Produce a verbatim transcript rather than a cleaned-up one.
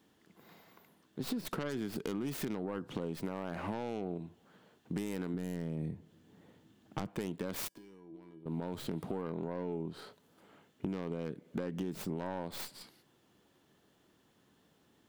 It's just crazy, at least in the workplace. Now, at home, being a man, I think that's still one of the most important roles, you know, that, that gets lost